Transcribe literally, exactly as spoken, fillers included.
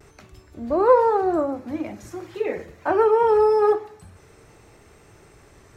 Boo! Hey, I'm still here. Oh.